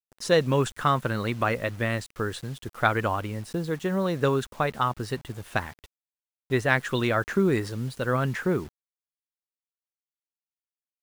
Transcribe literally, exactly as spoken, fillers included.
said most confidently by advanced persons to crowded audiences, are generally those quite opposite to the fact. It is actually our truisms that are untrue.